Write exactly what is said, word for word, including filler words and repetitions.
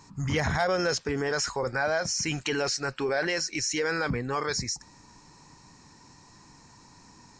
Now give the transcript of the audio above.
Viajaron las primeras jornadas sin que los naturales hicieran la menor resistencia.